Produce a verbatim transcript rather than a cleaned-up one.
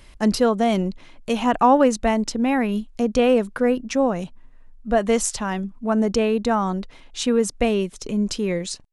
Until then, it had always been to Mary a day of great joy. But this time, when the day dawned, she was bathed in tears.